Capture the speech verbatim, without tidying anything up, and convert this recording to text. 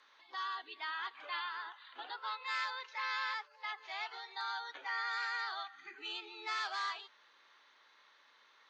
旅立った男が歌ったセブンの歌をみんなは